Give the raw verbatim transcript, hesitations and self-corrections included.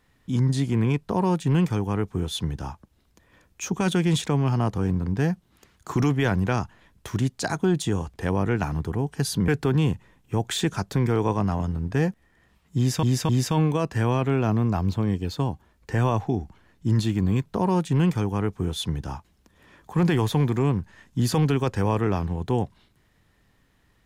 인지 기능이 떨어지는 결과를 보였습니다. 추가적인 실험을 하나 더 했는데 그룹이 아니라 둘이 짝을 지어 대화를 나누도록 했습니다. 그랬더니 역시 같은 결과가 나왔는데 이성, 이성, 이성과 대화를 나눈 남성에게서 대화 후 인지 기능이 떨어지는 결과를 보였습니다. 그런데 여성들은 이성들과 대화를 나누어도